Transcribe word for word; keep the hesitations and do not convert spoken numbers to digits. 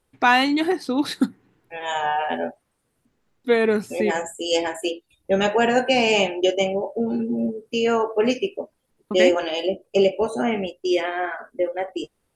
Para el niño Jesús, Claro, pero es sí. así, es así. Yo me acuerdo que yo tengo un tío político, ¿Ok? de, bueno, él es el esposo de mi tía, de una tía.